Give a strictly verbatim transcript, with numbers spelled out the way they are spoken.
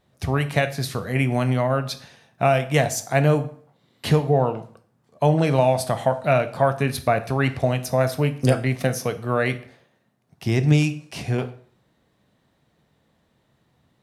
three catches for eighty-one yards. Uh, yes, I know Kilgore only lost to uh, Carthage by three points last week. Yep. Their defense looked great. Give me Kil-